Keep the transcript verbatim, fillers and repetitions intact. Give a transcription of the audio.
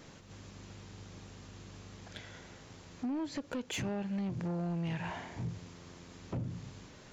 музыка черный бумер